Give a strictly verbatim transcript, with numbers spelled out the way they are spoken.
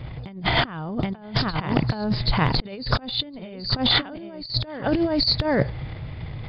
and how and how of tax. Today's question is question how do I start? How do I start?